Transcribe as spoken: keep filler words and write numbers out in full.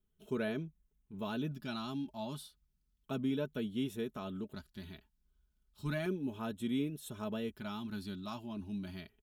خریم، والد کا نام اوس، قبیلہ طیی سے تعلق رکھتے ہیں۔ خریم مہاجرین صحابہ اکرام رضی اللہ عنھم میں ہیں۔